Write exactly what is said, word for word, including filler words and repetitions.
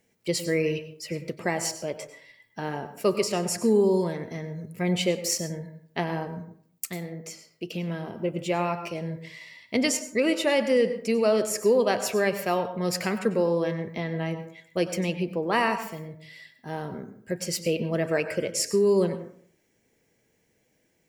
just very sort of depressed, but uh, focused on school and, and friendships, and um, and became a bit of a jock, and and just really tried to do well at school. That's where I felt most comfortable, and and I like to make people laugh and um, participate in whatever I could at school. And